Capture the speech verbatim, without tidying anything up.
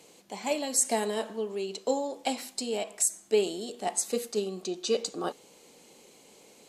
The Halo scanner will read all F D X B, that's fifteen digit,